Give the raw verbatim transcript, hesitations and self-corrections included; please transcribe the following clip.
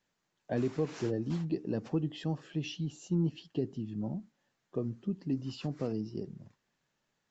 À l'époque de la Ligue, la production fléchit significativement, comme toute l'édition parisienne.